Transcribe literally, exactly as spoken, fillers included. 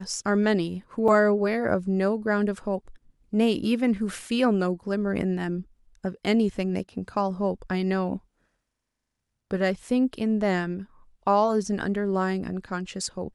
are many who are aware of no ground of hope, nay, even who feel no glimmer in them of anything they can call hope, I know. But I think in them all is an underlying unconscious hope,